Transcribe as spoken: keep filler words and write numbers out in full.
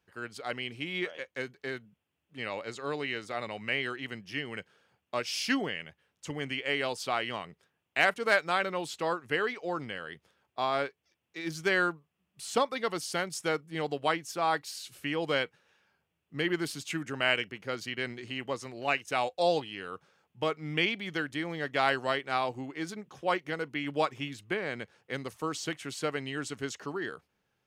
records. I mean, he, right. uh, uh, you know, as early as, I don't know, May or even June, a shoo-in to win the A L Cy Young. After that nine and oh start, very ordinary. Uh, is there something of a sense that, you know, the White Sox feel that maybe this is too dramatic because he didn't, he wasn't lights out all year, but maybe they're dealing a guy right now who isn't quite going to be what he's been in the first six or seven years of his career?